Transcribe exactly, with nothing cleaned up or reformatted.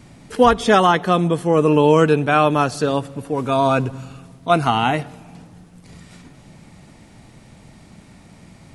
What shall I come before the Lord and bow myself before God on high?